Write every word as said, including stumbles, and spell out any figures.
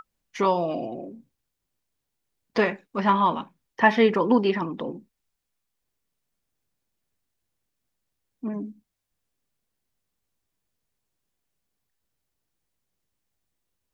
种，对，我想好了，它是一种陆地上的动物。嗯，